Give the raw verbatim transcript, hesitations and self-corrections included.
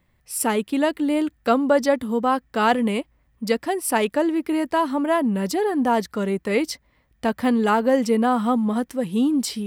साइकिलक लेल कम बजट होबाक कारणेँ जखन साइकिल विक्रेता हमरा नजरअंदाज करैत अछि तखन लागल जेना हम महत्वहीन छी।